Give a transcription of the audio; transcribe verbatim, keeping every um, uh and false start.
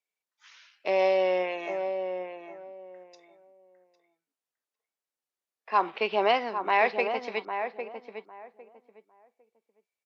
É... Calma, o que, que é mesmo? Calma, maior expectativa de... Maior expectativa de... Maior expectativa de...